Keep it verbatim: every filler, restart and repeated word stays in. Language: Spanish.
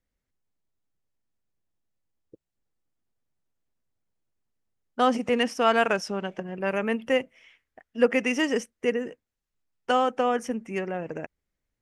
No, sí tienes toda la razón, Natalia. Realmente lo que dices es, tiene todo, todo el sentido, la verdad.